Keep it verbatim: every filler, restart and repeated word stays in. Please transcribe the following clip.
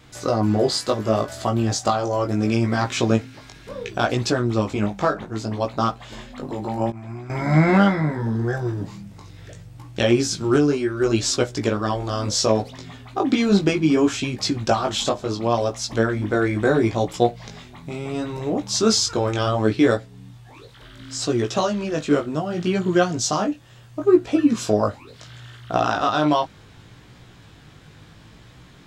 uh, most of the funniest dialogue in the game, actually, uh, in terms of, you know, partners and whatnot. Go, go, go, go. Yeah, he's really, really swift to get around on, so abuse Baby Yoshi to dodge stuff as well. That's very, very, very helpful. And what's this going on over here? So you're telling me that you have no idea who got inside? What do we pay you for? Uh, I'm off.